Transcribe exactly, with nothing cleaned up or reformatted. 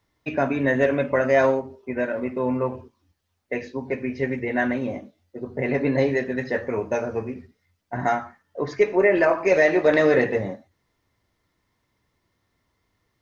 कभी नजर में पड़ गया हो किधर, अभी तो उन लोग टेक्स्ट बुक के पीछे भी देना नहीं है, तो पहले भी नहीं देते थे, चैप्टर होता था कभी। हाँ, उसके पूरे लॉग के वैल्यू बने हुए रहते हैं।